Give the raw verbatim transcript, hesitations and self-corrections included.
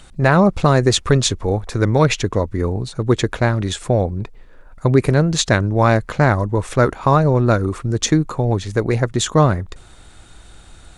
Now apply this principle to the moisture globules of which a cloud is formed, and we can understand why a cloud will float high or low from the two causes that we have described.